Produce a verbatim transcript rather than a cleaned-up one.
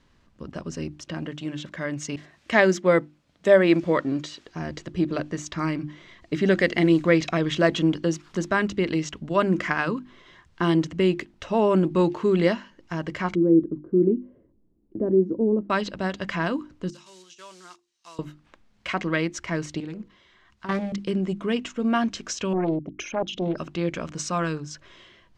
but that was a standard unit of currency. Cows were very important uh, to the people at this time. If you look at any great Irish legend, there's there's bound to be at least one cow, and the big Táin Bó Cúailnge, uh, the cattle raid of Cooley, that is all a fight about a cow. There's a whole genre of cattle raids, cow stealing. And in the great romantic story, The Tragedy of Deirdre of the Sorrows,